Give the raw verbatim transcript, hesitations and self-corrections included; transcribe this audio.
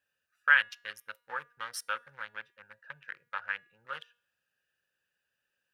French is the fourth most spoken language in the country, behind English.